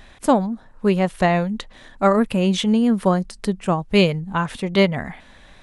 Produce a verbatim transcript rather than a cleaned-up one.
Some, we have found, are occasionally invited to drop in after dinner.